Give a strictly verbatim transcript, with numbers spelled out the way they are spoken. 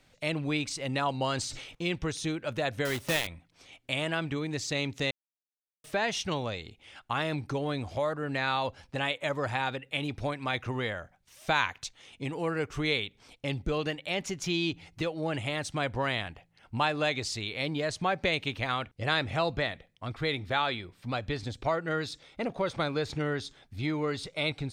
and weeks and now months in pursuit of that very thing. And I'm doing the same thing professionally. I am going harder now than I ever have at any point in my career. Fact, in order to create and build an entity that will enhance my brand, my legacy, and yes, my bank account. And I'm hell-bent on creating value for my business partners and, of course, my listeners, viewers, and consumers.